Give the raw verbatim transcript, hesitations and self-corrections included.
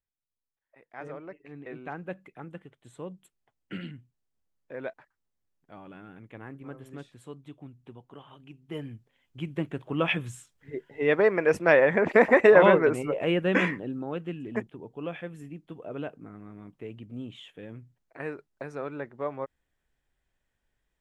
عايز لان اقول لك لأن انت ال... عندك عندك اقتصاد. لا. اه لا، انا أنا كان عندي ما ماده اسمها مش اقتصاد، دي كنت بكرهها جدا جدا، كانت كلها حفظ. هي هي باين من اسمها يعني. هي باين اه من يعني اسمها. هي هي دايما المواد اللي اللي بتبقى كلها حفظ دي بتبقى لا، ما, ما, ما بتعجبنيش، فاهم. عايز عايز اقول لك بقى،